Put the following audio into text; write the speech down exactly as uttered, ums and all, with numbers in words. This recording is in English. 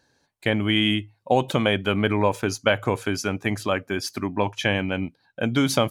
can we automate the middle office, back office, and things like this through blockchain and, and do something